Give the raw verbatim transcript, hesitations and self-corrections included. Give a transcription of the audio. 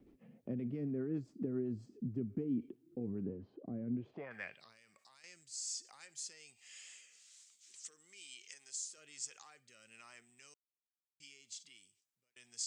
And again, there is there is debate over this. I understand that. I am I am I am saying, for me, in the studies that I've done, and I am no P H D, but in the